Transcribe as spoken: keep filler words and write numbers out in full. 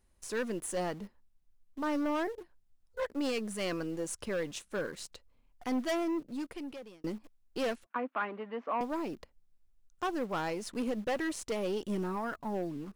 The servant said, "My lord, let me examine this carriage first, and then you can get in if I find it is all right. Otherwise we had better stay in our own."